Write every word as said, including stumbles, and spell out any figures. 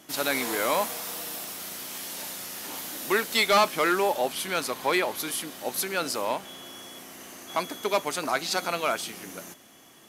차량이고요. 물기가 별로 없으면서 거의 없으시, 없으면서 광택도가 벌써 나기 시작하는 걸 알 수 있습니다.